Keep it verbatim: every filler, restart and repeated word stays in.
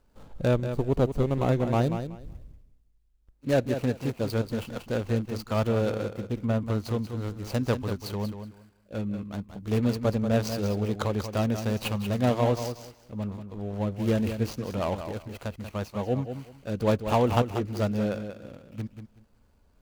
ähm, zur Rotation im Allgemeinen? Ja, definitiv. Das wird ja schon öfter erwähnt, dass gerade äh, die Big Man-Position, die Center-Position ähm, ein Problem ist bei den Mavs. Äh, Willie Cauley-Stein ist ja jetzt schon länger raus, man, wo, wo wir ja nicht wissen oder auch die Öffentlichkeit nicht weiß, warum. Äh, Dwight Powell hat eben seine äh,